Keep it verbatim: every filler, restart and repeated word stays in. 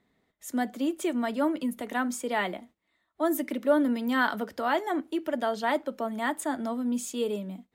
Смотрите в моем инстаграм-сериале. Он закреплен у меня в актуальном и продолжает пополняться новыми сериями.